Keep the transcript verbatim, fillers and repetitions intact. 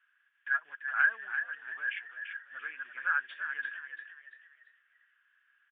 والتعاون المباشر ما بين الجماعة الإسلامية التي